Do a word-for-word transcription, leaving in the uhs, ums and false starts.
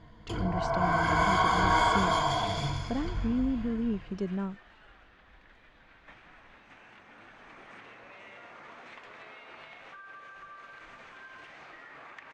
to understand that he did not see, but I really believe he did not.